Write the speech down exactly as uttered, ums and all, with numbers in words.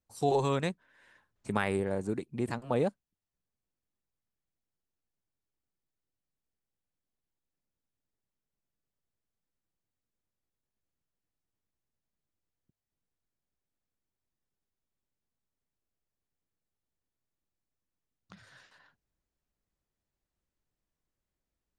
khô hơn ấy. Thì mày là dự định đi tháng mấy á?